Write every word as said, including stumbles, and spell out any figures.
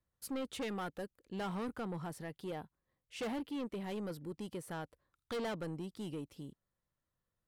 اس نے چھ ماہ تک لاہور کا محاصرہ کیا شہر کی انتہائی مضبوطی کے ساتھ قلعہ بندی کی گئی تھی۔